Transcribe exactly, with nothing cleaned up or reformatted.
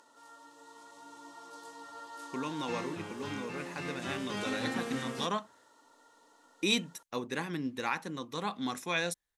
كلهم نوروا لي كلهم نوروا لي لحد ما الاقي النضاره. قالت لك النضاره ايد او دراع من دراعات النضاره مرفوع يا